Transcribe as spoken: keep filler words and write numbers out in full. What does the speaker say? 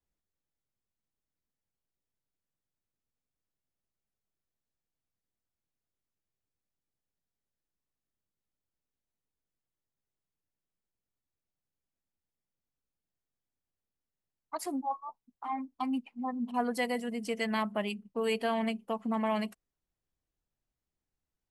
আচ্ছা বলো, আম- আমি তোমার ভালো জায়গায় যদি যেতে না পারি তো এটা অনেক, তখন আমার অনেক